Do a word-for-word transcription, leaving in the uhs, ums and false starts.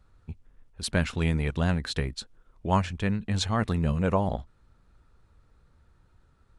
Especially in the Atlantic states, Washington is hardly known at all.